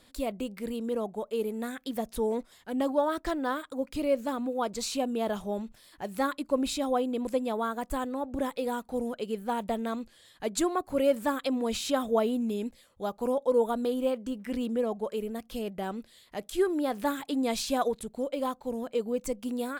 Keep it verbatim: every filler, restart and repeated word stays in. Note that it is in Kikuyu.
kia digrii mirongo iri na ithatu, naguo wa kana gukire thaa mugwanja cia miaraho. Thaa ikumi cia hwaini muthenya wa gatano mbura igakorwo igithandana. Juma kuri thaa imwe cia hwaini ugakorwo urugameire digrii mirongo iri na kenda. Kiumia thaa inya cia utuku igakorwo igwite nginya